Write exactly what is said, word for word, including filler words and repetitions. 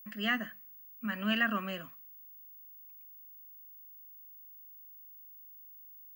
criada, Manuela Romero.